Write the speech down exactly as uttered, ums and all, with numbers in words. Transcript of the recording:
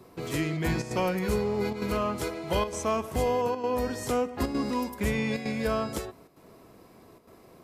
De imensa e una, vossa força tudo cria.